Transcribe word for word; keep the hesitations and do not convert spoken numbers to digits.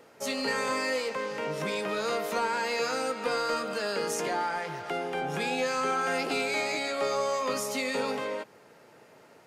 Tonight we will fly above the sky. We are heroes too.